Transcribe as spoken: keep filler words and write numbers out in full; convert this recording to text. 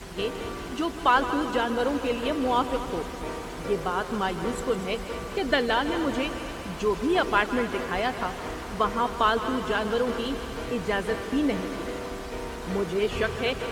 जो पालतू जानवरों के लिए मुआफिक हो। ये बात मायूस कुन है कि दलाल ने मुझे जो भी अपार्टमेंट दिखाया था वहाँ पालतू जानवरों की इजाजत ही नहीं। मुझे शक है